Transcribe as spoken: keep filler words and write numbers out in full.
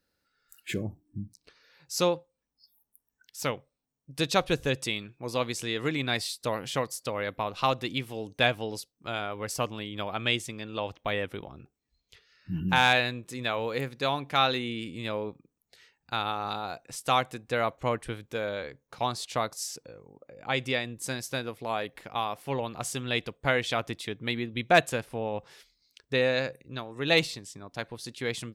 Sure. So, so the chapter thirteen was obviously a really nice story, short story about how the evil devils uh, were suddenly, you know, amazing and loved by everyone. Mm-hmm. And, you know, if the Oankali, you know, uh, started their approach with the constructs uh, idea instead of like uh, full-on assimilate or perish attitude, maybe it'd be better for the, you know, relations, you know, type of situation